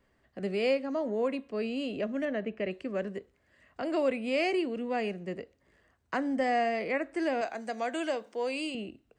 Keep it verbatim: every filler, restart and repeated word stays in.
அது வேகமாக ஓடி போய் யமுனா நதிக்கரைக்கு வருது. அங்கே ஒரு ஏரி உருவாயிருந்தது. அந்த இடத்துல அந்த மடுவில் போய்